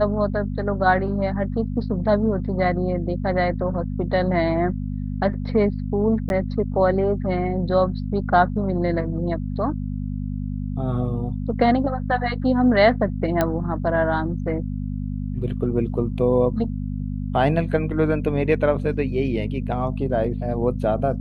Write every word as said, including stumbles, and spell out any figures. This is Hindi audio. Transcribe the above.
तब हुआ तब चलो गाड़ी है, हर चीज की सुविधा भी होती जा रही है, देखा जाए तो हॉस्पिटल है, अच्छे स्कूल है, अच्छे कॉलेज हैं, जॉब्स भी काफी मिलने लगी हैं अब तो। हाँ तो कहने का मतलब है कि हम रह सकते हैं वहां पर आराम से। बिल्कुल बिल्कुल। तो अब लेकिन फाइनल कंक्लूजन तो मेरी तरफ से तो यही है कि गांव की लाइफ है वो ज्यादा